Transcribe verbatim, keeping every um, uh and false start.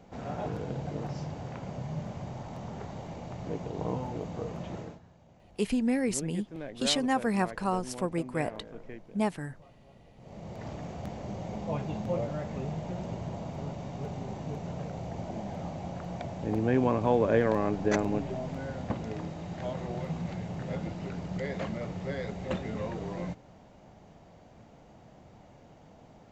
Make a long approach here. If he marries me, he shall never have cause for regret. Never. Oh, I just point directly. And you may want to hold the ailerons down with you.